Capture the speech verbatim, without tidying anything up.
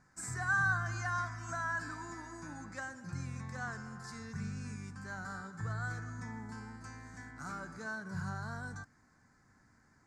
Sayang lalu gantikan cerita baru agar hati